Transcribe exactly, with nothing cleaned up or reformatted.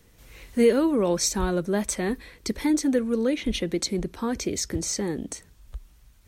The overall style of letter depends on the relationship between the parties concerned.